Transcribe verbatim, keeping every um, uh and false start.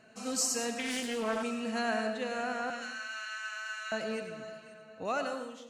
السبيل ومنها جائر ولو